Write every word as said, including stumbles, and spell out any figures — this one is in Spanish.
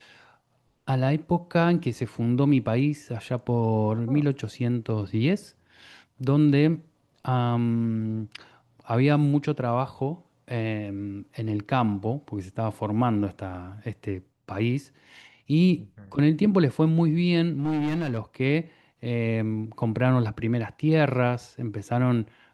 A la época en que se fundó mi país, allá por mil ochocientos diez, donde am, había mucho trabajo em, en el campo, porque se estaba formando esta- este país, y Ujú. con el tiempo le fue muy bien, muy bien a los que em, compraron las primeras tierras, empezaron